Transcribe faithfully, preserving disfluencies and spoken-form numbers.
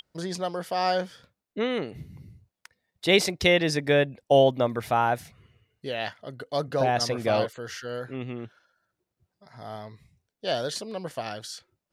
He's number five. Mm. Jason Kidd is a good old number five. Yeah, a, a goat Passing number five goat. for sure. Mm-hmm. Um, yeah, there's some number fives.